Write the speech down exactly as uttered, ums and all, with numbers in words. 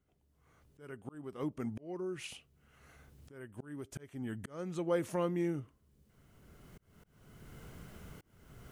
that agree with open borders, that agree with taking your guns away from you.